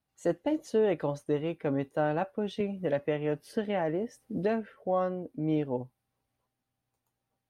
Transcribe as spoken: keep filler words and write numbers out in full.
Cette peinture est considérée comme étant l'apogée de la période surréaliste de Joan Miró.